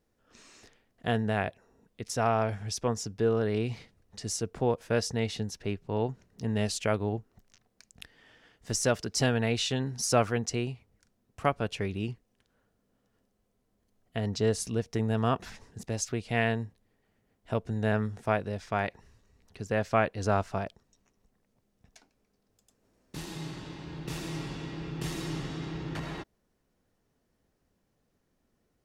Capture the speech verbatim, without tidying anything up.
and that it's our responsibility to support First Nations people in their struggle for self-determination, sovereignty, proper treaty, and just lifting them up as best we can, helping them fight their fight, because their fight is our fight.